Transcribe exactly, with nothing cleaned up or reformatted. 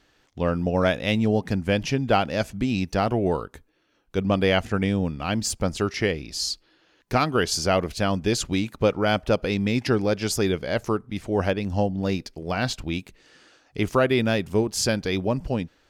Learn more at annual convention dot f b dot org. Good Monday afternoon. I'm Spencer Chase. Congress is out of town this week, but wrapped up a major legislative effort before heading home late last week. A Friday night vote sent a one point